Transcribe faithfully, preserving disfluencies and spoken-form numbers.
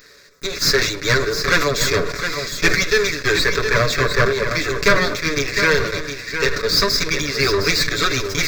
Il s'agit bien de prévention. Depuis deux mille deux, cette opération a permis à plus de quarante-huit mille jeunes d'être sensibilisés aux risques auditifs